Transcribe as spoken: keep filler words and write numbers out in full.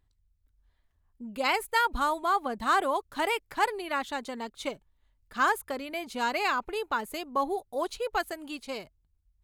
ગેસના ભાવમાં વધારો ખરેખર નિરાશાજનક છે, ખાસ કરીને જ્યારે આપણી પાસે બહુ ઓછી પસંદગી છે.